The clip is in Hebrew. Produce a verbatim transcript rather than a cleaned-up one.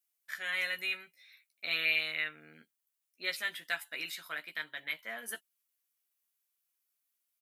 אחרי הילדים. יש להן שותף פעיל שחולק איתן בנטל, זה